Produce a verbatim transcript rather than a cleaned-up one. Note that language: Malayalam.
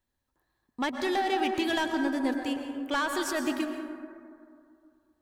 മറ്റുള്ളവരെ വിട്ടികളാക്കുന്നത് നിർത്തി ക്ലാസ്സിൽ ശ്രദ്ധിക്കൂ.